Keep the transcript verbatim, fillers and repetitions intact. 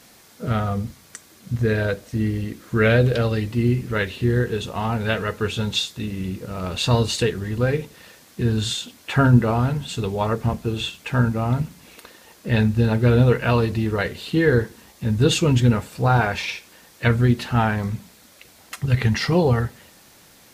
um, that the red L E D right here is on, and that represents the uh, solid state relay is turned on, so the water pump is turned on. And then I've got another L E D right here, and this one's going to flash every time the controller